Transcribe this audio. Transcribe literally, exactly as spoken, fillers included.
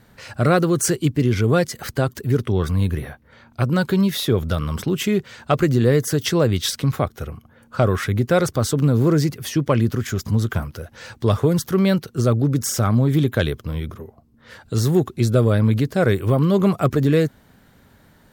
Радоваться и переживать в такт виртуозной игре. Однако не все в данном случае определяется человеческим фактором. Хорошая гитара способна выразить всю палитру чувств музыканта. Плохой инструмент загубит самую великолепную игру. Звук, издаваемый гитарой, во многом определяет